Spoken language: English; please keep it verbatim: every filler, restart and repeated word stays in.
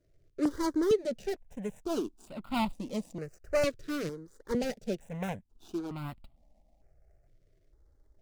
We have made the trip to the States across the isthmus twelve times, and that takes a month, she remarked.